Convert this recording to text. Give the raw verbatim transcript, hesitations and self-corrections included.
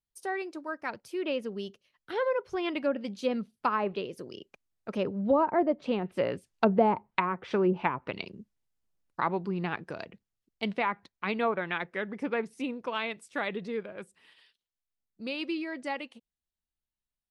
starting to work out two days a week. I'm going to plan to go to the gym five days a week. Okay, what are the chances of that actually happening? Probably not good. In fact, I know they're not good because I've seen clients try to do this. Maybe you're dedicated